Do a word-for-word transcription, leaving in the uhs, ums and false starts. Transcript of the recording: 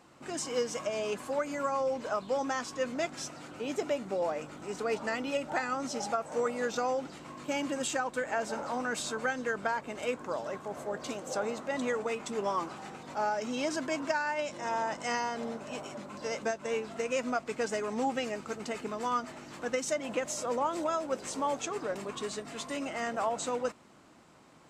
Lucas is a four-year-old uh, Bull Mastiff mix. He's a big boy. He weighs ninety-eight pounds. He's about four years old. Came to the shelter as an owner surrender back in April, April fourteenth. So he's been here way too long. Uh, he is a big guy, uh, and it, but they, they gave him up because they were moving and couldn't take him along. But they said he gets along well with small children, which is interesting, and also with